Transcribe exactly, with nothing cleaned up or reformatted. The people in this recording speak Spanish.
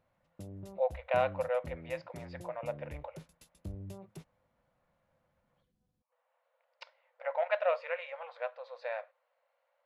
O que cada correo que envíes comience con hola terrícola. Pero ¿cómo que traducir al idioma de los gatos? O sea,